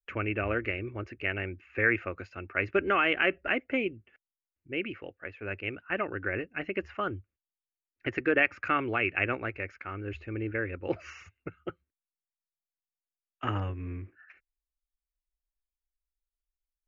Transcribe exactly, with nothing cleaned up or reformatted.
twenty dollar game. Once again, I'm very focused on price. But no, I, I, I paid maybe full price for that game. I don't regret it. I think it's fun. It's a good X COM light. I don't like X COM. There's too many variables. um,